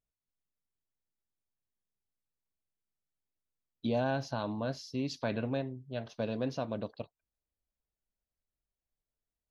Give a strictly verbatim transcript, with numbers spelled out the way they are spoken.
Ya sama si Spider-Man, yang Spider-Man sama dokter.